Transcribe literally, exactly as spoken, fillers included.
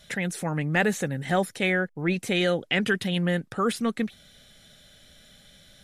transforming medicine and healthcare, retail, entertainment, personal computing.